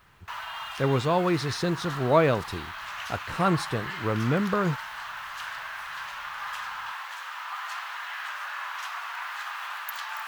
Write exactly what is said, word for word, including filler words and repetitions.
There was always a sense of royalty, a constant remember.